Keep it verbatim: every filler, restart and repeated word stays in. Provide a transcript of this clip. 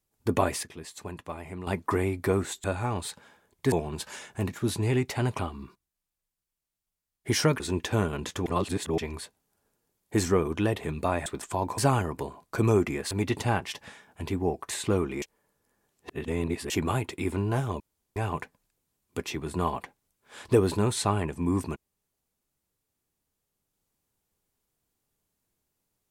The bicyclists went by him like grey ghosts to her house, dawns, and it was nearly ten o'clock. He shrugged and turned towards his lodgings. His road led him by with fog desirable, commodious, semi-detached, and he walked slowly. She might even now be out, but she was not. There was no sign of movement.